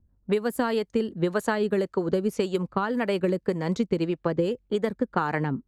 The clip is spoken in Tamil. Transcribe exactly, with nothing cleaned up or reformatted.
விவசாயத்தில் விவசாயிகளுக்கு உதவி செய்யும் கால்நடைகளுக்கு நன்றி தெரிவிப்பதே இதற்கு காரணம்.